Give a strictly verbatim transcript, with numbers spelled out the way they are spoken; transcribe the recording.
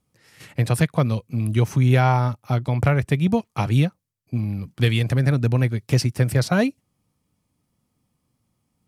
Entonces, cuando yo fui a, a comprar este equipo, había, evidentemente no te pone qué existencias hay,